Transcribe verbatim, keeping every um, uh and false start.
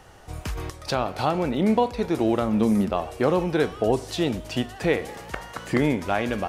자, 다음은 인버티드 로우라는 운동입니다. 여러분들의 멋진 뒤태, 등 라인을